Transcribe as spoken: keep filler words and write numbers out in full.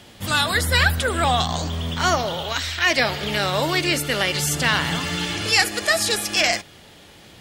Flowers after all. Oh, I don't know. It is the latest style. Yes, but that's just it.